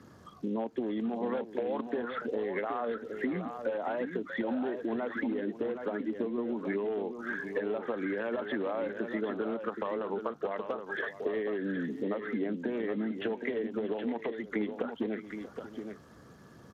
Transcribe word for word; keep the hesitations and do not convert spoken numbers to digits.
No tuvimos reportes eh, graves, sí, eh, a excepción de un accidente de tránsito que ocurrió en la salida de la ciudad, específicamente en el trazado de la ruta cuarta, eh, un accidente en un choque de dos motociclistas.